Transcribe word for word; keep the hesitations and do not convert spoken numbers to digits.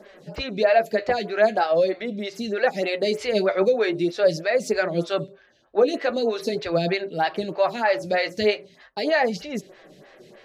T B L F ka taageerada oo B B C du la xiriiday si ay wax uga weydiiso isbahaysigan cusub wali kama uusan jawaabin laakiin kooxaha isbahaystay ayaa heshiis